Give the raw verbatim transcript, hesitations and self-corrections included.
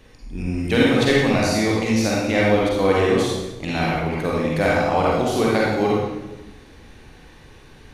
Mm, Johnny Pacheco nació en Santiago de los Caballeros, en la República Dominicana. Ahora Josué Dancur